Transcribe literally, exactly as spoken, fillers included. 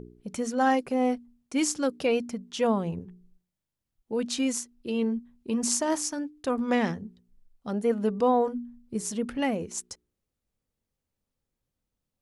It is like a dislocated joint, which is in incessant torment until the bone is replaced.